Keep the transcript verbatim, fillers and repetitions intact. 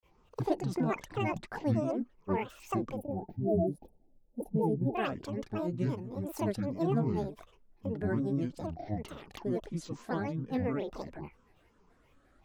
If it does not come out clean, or if soap is not used, it may be brightened by again inserting in the lathe and burning it in contact with a piece of fine emery paper.